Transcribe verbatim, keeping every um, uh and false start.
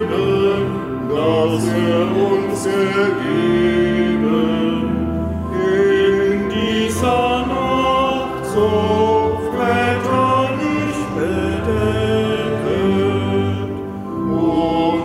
dass er uns ergeben in dieser Nacht so väterlich bedeckt.